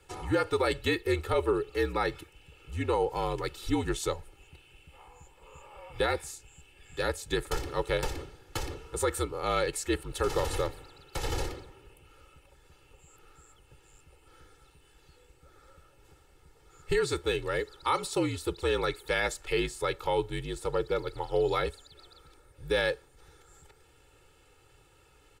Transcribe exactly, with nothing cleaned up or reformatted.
you have to like get in cover and like, you know, uh, like heal yourself. That's that's different. Okay, that's like some uh, Escape from Tarkov stuff. Here's the thing, right? I'm so used to playing like fast-paced, like Call of Duty and stuff like that, like my whole life, that